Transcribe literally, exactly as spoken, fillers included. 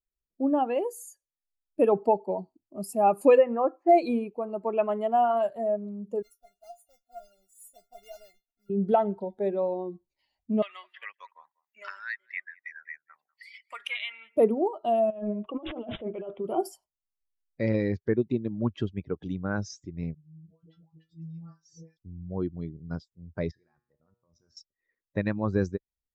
una vez, pero poco. O sea, fue de noche y cuando por la mañana eh, te despertaste, pues se podía ver en blanco, pero no, no. Solo poco. No. Ah, entiendo, entiendo, entiendo. Porque en Perú, eh, ¿cómo son las temperaturas? Eh, Perú tiene muchos microclimas, tiene muy, muy, una, un país grande, ¿no? Entonces, tenemos desde